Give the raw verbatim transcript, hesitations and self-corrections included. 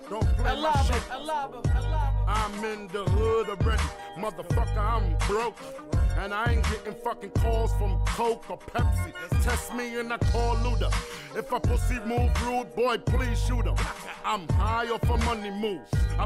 Don't play my shit. I'm in the hood already, motherfucker, I'm broke. And I ain't getting fucking calls from Coke or Pepsi. Test me and I call Luda. If a pussy move rude, boy, please shoot him. I'm high off a money move.